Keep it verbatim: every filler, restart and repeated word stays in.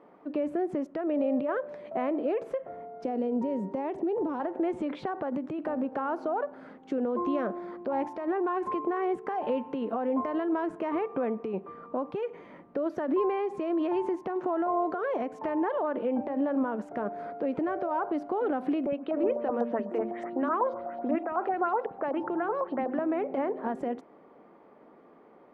Education system in India and it's challenges. That's mean Bharat में शिक्षा पद्धति का विकास और चुनौतियाँ। तो एक्सटर्नल मार्क्स कितना है इसका अस्सी और इंटरनल मार्क्स क्या है बीस। ओके, तो सभी में सेम यही सिस्टम फॉलो होगा एक्सटर्नल और इंटरनल मार्क्स का। तो इतना तो आप इसको रफली देख के भी समझ सकते हैं। Now we talk about curriculum development and assets.